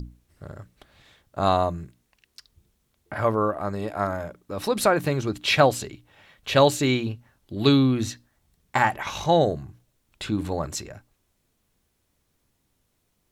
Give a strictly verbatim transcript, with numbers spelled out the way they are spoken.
Uh, um, however, on the uh, the flip side of things with Chelsea, Chelsea lose at home to Valencia.